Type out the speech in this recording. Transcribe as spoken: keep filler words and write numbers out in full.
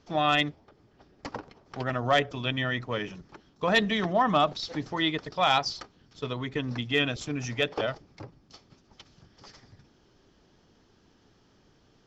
line, we're going to write the linear equation. Go ahead and do your warm-ups before you get to class so that we can begin as soon as you get there.